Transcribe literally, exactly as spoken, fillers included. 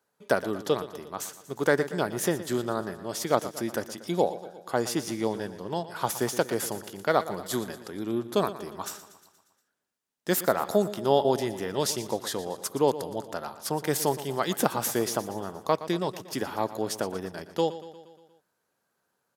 いったルールとなっています。具体的にはにせんじゅうななねんのしがつついたち以後、開始事業年度の発生した欠損金からこのじゅうねんというルールとなっています。ですから今期の法人税の申告書を作ろうと思ったら、その欠損金はいつ発生したものなのかっていうのをきっちり把握をした上でないと